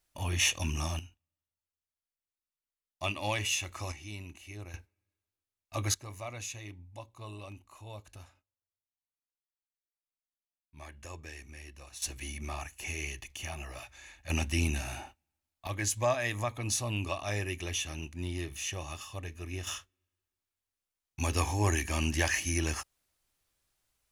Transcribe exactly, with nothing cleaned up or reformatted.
Oish umlan. An oish a cohín círe, agus go bhara sé buckle an cóachta. Mar dubé méda sa bhí mar céad ceanara in a dína, agus ba é bhacan son go éirig leis an gníomh seo a chorig riach, mar do thurig an diachílach